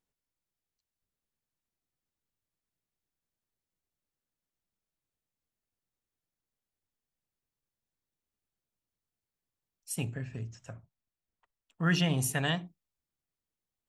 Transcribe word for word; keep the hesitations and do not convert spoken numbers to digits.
Sim, perfeito, tá. Urgência, né?